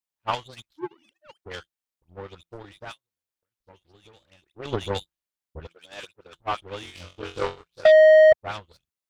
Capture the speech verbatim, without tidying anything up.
housing there. More than forty thousand, both legal and illegal, would have been added to their population of just over seven thousand.